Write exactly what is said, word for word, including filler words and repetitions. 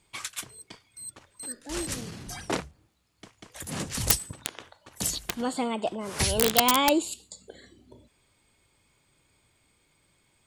Mas sengaja nantang ini guys.